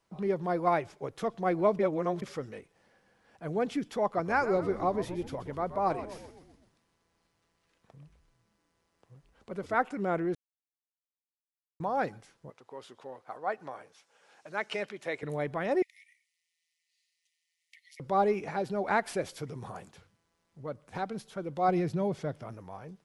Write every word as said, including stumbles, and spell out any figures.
me of my life or took my loved one away from me. And once you talk on that level, obviously you're talking about bodies. But the fact of the matter is, mind, what of course we call our right minds, and that can't be taken away by anybody. The body has no access to the mind. What happens to the body has no effect on the mind.